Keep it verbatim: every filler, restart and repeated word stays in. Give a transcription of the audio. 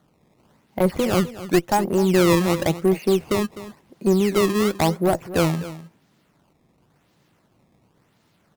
As soon as they come in, they will have appreciation immediately of what's there.